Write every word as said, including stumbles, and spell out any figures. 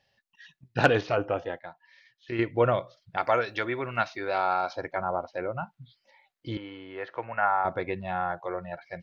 dar el salto hacia acá. Sí, bueno, aparte, yo vivo en una ciudad cercana a Barcelona y es como una pequeña colonia argentina